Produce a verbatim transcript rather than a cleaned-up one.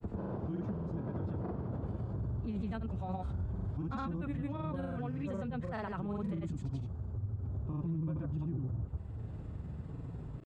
Il vient de comprendre. Un peu plus loin, devant lui, des hommes prêts à l'arme au-delà du souci.